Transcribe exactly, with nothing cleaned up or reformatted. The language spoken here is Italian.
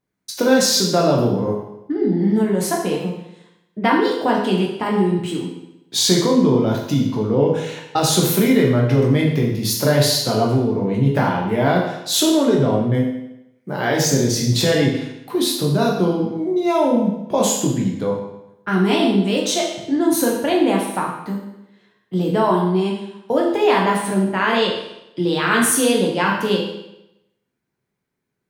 Stress da lavoro. Mm, non lo sapevo. Dammi qualche dettaglio in più. Secondo l'articolo, a soffrire maggiormente di stress da lavoro in Italia sono le donne. Ma a essere sinceri, questo dato mi ha un po' stupito. A me invece non sorprende affatto. Le donne, oltre ad affrontare le ansie legate